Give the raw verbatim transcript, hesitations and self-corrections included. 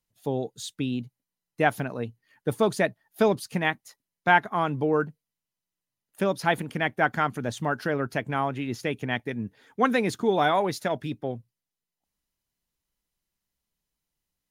full speed. Definitely. The folks at Phillips Connect back on board. Phillips Connect dot com for the smart trailer technology to stay connected. And one thing is cool. I always tell people